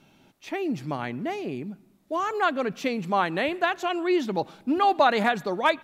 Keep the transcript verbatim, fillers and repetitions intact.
Change my name? Well, I'm not going to change my name. That's unreasonable. Nobody has the right